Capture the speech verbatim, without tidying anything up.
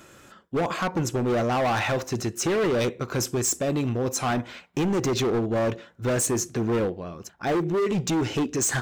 What happens when we allow our health to deteriorate because we're spending more time in the digital world versus the real world? I really do hate to sound